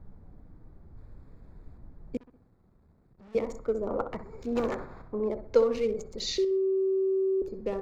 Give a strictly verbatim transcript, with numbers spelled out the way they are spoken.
Я сказала: Афина, у меня тоже есть ошибки, у тебя